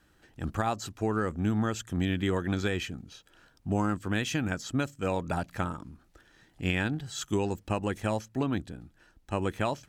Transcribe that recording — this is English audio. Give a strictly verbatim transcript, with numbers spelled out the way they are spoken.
and proud supporter of numerous community organizations. More information at smithville dot com. And School of Public Health Bloomington. Public health